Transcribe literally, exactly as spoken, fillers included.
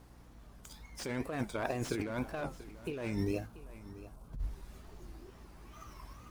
Se encuentra en Sri Lanka y la India.